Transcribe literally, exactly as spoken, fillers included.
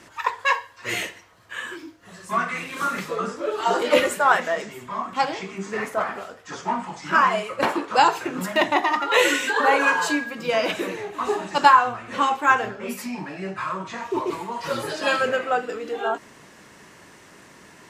Are you going to start it, babe? Pardon? Are you going to start the vlog? Hi, welcome to my YouTube video about Harper Adams. eighteen million pound jackpot. Remember the vlog that we did last?